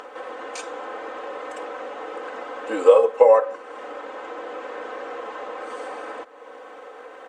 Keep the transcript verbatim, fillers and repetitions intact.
Do the other part.